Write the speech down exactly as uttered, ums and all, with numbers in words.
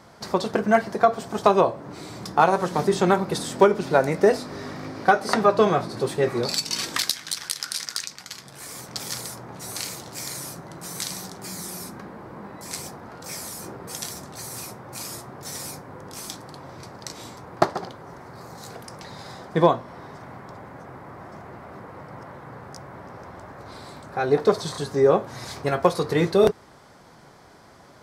Ο φωτός πρέπει να έρχεται κάπως προς τα εδώ. Άρα θα προσπαθήσω να έχω και στους υπόλοιπους πλανήτες κάτι συμβατό με αυτό το σχέδιο. Λοιπόν, καλύπτω αυτούς τους δύο για να πάω στο τρίτο.